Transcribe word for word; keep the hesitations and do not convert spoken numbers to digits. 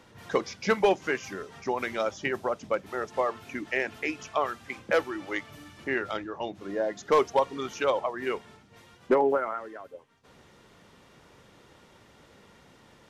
Coach Jimbo Fisher joining us here, brought to you by Damaris Barbecue and H R and P every week here on your home for the Ags. Coach, welcome to the show. How are you? Doing well. How are y'all doing?